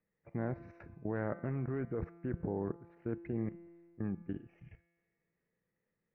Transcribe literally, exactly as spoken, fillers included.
were hundreds of people sleeping in peace.